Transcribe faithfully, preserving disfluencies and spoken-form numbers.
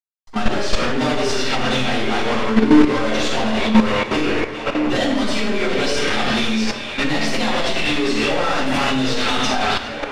My concern, well, this is company I, I want to remove, or I just want to name or leave it. Then once you have your list of companies, the next thing I want you to do is go out and find those contacts.